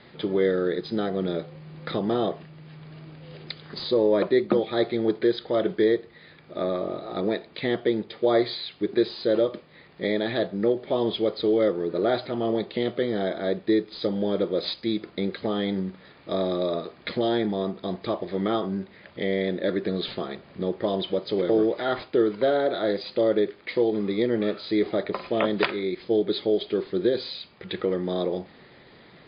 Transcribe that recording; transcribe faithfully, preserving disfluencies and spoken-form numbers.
to where it's not going to come out. So I did go hiking with this quite a bit. Uh, I went camping twice with this setup, and I had no problems whatsoever. The last time I went camping, I, I did somewhat of a steep incline uh, climb on, on top of a mountain, and everything was fine. No problems whatsoever. So after that, I started trolling the internet, see if I could find a Phobos holster for this particular model.